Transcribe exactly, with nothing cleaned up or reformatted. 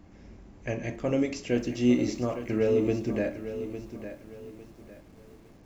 and economic strategy is not irrelevant to that